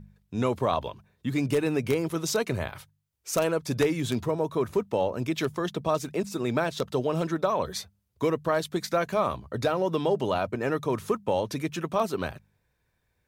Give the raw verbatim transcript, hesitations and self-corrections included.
No problem. You can get in the game for the second half. Sign up today using promo code FOOTBALL and get your first deposit instantly matched up to one hundred dollars. Go to prize picks dot com or download the mobile app and enter code FOOTBALL to get your deposit match.